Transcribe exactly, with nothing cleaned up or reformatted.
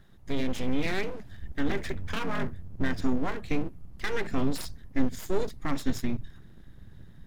the engineering, electric power, metalworking, chemicals, and food processing.